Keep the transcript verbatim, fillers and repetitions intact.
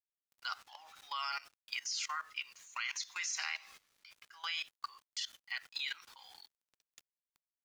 The ortolan is served in French cuisine, typically cooked and eaten whole.